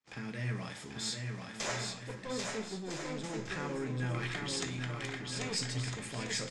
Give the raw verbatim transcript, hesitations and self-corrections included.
Powered air rifles. Powered air rifles. All power and no accuracy. It's a typical five-shot